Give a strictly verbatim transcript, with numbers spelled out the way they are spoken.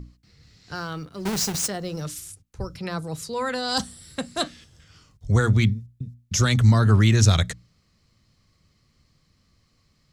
um, elusive setting of Port Canaveral, Florida. Where we drank margaritas out of